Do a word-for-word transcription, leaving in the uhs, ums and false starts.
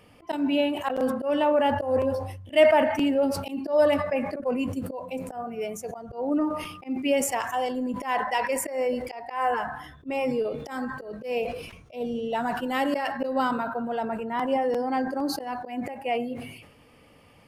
también a los dos laboratorios repartidos en todo el espectro político estadounidense. Cuando uno empieza a delimitar a qué se dedica cada medio, tanto de el, la maquinaria de Obama como la maquinaria de Donald Trump, se da cuenta que ahí